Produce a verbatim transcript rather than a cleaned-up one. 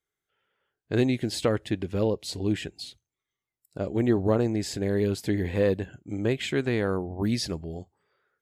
And then you can start to develop solutions. Uh, when you're running these scenarios through your head, make sure they are reasonable